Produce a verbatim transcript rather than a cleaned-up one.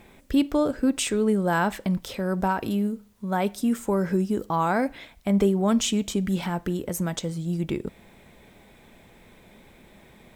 People who truly love and care about you like you for who you are, and they want you to be happy as much as you do.